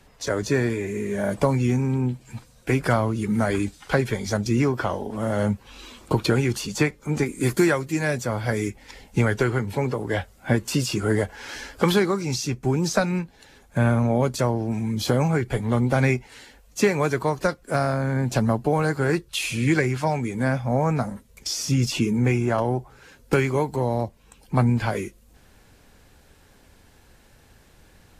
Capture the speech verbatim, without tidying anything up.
就即係誒，當然比較嚴厲批評，甚至要求誒、呃、局長要辭職。咁亦亦都有啲呢，就係、是、認為對佢唔公道嘅，係支持佢嘅。咁所以嗰件事本身誒、呃，我就唔想去評論。但係即係我就覺得誒、呃，陳茂波呢，佢喺處理方面呢，可能事前未有對嗰個問題